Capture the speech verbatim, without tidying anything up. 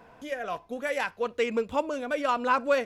เหี้ยหรอกกูแค่อยากกวนตีนมึงเพราะมึงไม่ยอมรับเว้ย